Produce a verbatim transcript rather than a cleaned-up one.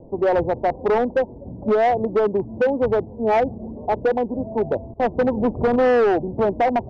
dela já está pronta, que é ligando São José dos Pinhais até Mandirituba. Nós estamos buscando implantar uma